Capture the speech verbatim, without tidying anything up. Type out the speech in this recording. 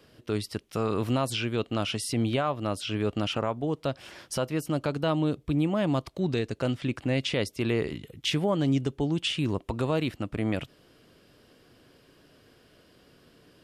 То есть это в нас живет наша семья, в нас живет наша работа. Соответственно, когда мы понимаем, откуда эта конфликтная часть или чего она недополучила, поговорив, например,